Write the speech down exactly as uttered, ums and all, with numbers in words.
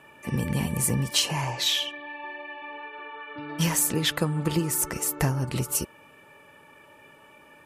ты меня не замечаешь. Я слишком близкой стала для тебя.